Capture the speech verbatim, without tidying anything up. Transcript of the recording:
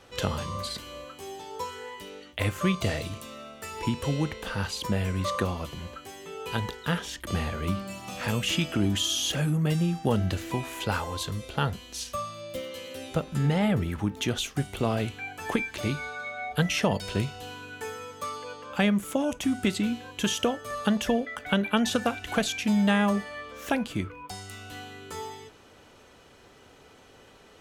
times. Every day, people would pass Mary's garden and ask Mary how she grew so many wonderful flowers and plants. But Mary would just reply quickly and sharply, "I am far too busy to stop and talk and answer that question now, thank you."